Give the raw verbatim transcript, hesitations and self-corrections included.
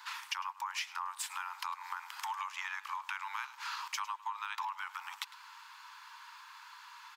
ճանապարհի շինարարություններ ընթանում են բոլոր երեք լոտերում էլ, ճանապարհների տարբեր բնույթ